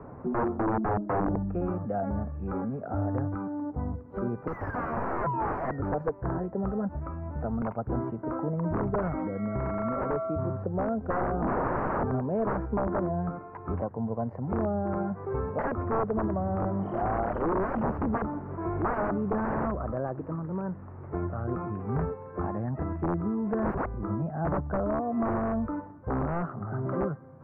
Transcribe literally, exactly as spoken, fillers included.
Oke, dan yang ini ada siput besar sekali teman-teman. Kita mendapatkan siput kuning juga, dan yang ini ada siput semangka warna merah semangkanya. Kita kumpulkan semua. Oke teman-teman, baru lagi siput. Wadidaw, ada lagi teman-teman. Kali ini ada yang kecil juga. Ini ada kelomang. Wah, mantul.